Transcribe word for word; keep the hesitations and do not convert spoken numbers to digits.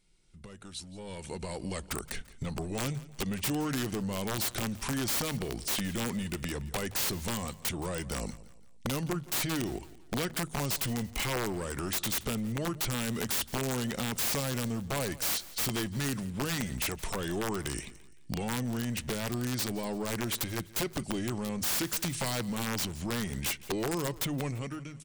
Bikers love about Lectric. Number one, the majority of their models come pre-assembled, so you don't need to be a bike savant to ride them. Number two, Lectric wants to empower riders to spend more time exploring outside on their bikes, so they've made range a priority. Long-range batteries allow riders to hit typically around sixty-five miles of range, or up to one hundred